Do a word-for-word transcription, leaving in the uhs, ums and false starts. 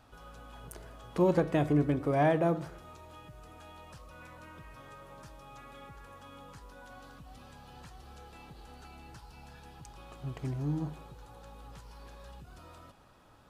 तो करते हैं फिंगरप्रिंट को ऐड। अब कंटिन्यू।